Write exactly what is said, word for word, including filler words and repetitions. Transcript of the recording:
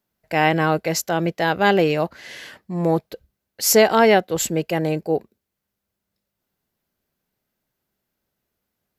enää oikeastaan mitään väliä ole, mutta se ajatus, mikä niinku